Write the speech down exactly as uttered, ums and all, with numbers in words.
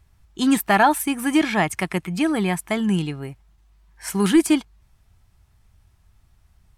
и не старался их задержать, как это делали остальные львы. Служитель